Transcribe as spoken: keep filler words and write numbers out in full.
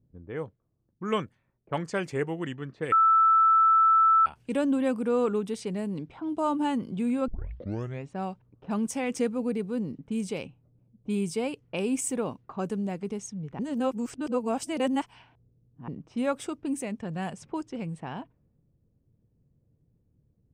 있는데요. 물론 경찰 제복을 입은 채 이런 노력으로 로즈 씨는 평범한 뉴욕에서 경찰 제복을 입은 디제이, 디제이 에이스로 거듭나게 됐습니다. 너 무슨 너가 내렸나? 지역 쇼핑센터나 스포츠 행사,